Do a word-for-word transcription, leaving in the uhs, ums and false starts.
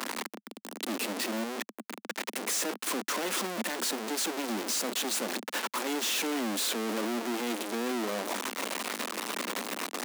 He continued, except for trifling acts of disobedience such as that, I assure you, sir, that we behaved very well.